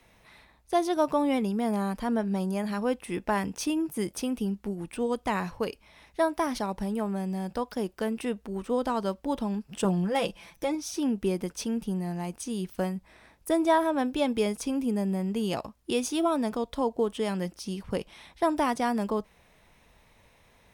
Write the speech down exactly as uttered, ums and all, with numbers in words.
在这个公园里面啊，他们每年还会举办亲子蜻蜓捕捉大会，让大小朋友们呢都可以根据捕捉到的不同种类跟性别的蜻蜓呢来计分，增加他们辨别蜻蜓的能力哦。也希望能够透过这样的机会，让大家能够